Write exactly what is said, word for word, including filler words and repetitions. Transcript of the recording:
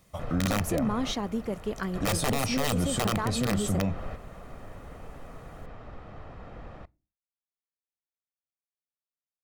माँ शादी करके आई थी, इसलिए उसे हटा भी नहीं सकती।